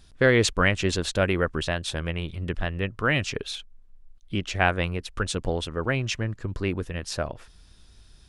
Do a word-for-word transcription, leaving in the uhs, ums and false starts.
Various branches of study represent so many independent branches, each having its principles of arrangement complete within itself.